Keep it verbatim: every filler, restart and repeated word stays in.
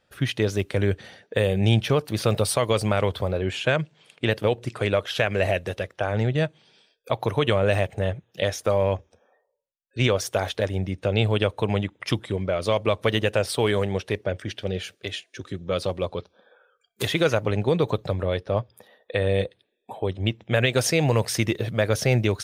füstérzékelő nincs ott, viszont a szag az már ott van erősen, illetve optikailag sem lehet detektálni, ugye? Akkor hogyan lehetne ezt a riasztást elindítani, hogy akkor mondjuk csukjon be az ablak, vagy egyáltalán szóljon, hogy most éppen füst van, és, és csukjuk be az ablakot. És igazából én gondolkodtam rajta, hogy mit, mert még a szénmonoxid, meg a széndioxid